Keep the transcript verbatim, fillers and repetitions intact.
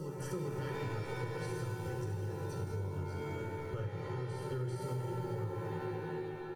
still the fact that there's some things that get to laws, but there's, there's so many more